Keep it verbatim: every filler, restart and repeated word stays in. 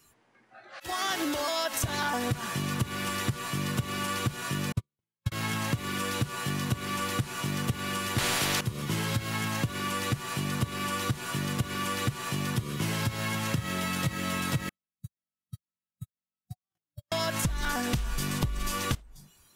One more time. More time.